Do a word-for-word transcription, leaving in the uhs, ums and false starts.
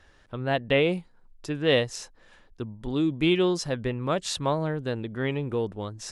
From that day to this, the blue beetles have been much smaller than the green and gold ones.